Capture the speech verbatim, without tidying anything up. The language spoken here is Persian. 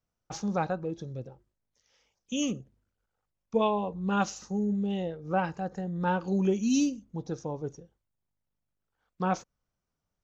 مفهوم وحدت بهتون بدم. این با مفهوم وحدت مقوله‌ای متفاوته. مفهوم